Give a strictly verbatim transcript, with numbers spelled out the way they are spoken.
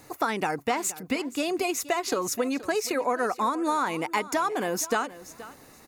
Find our best big game day specials when you place your order online at Domino's dot com.